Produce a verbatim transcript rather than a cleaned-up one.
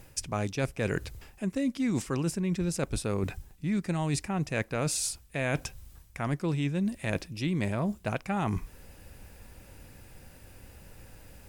by Jeff Geddert. And thank you for listening to this episode. You can always contact us at comicalheathen at gmail dot com.